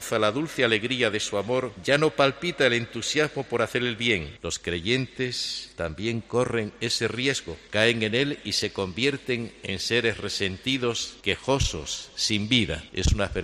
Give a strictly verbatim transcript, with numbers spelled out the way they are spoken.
A la dulce alegría de su amor ya no palpita el entusiasmo por hacer el bien. Los creyentes también corren ese riesgo, caen en él y se convierten en seres resentidos, quejosos, sin vida. Es una